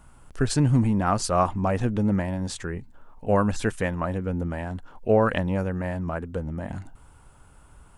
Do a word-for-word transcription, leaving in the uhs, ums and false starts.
The person whom he now saw might have been the man in the street, or Mister Finn might have been the man, or any other man might have been the man.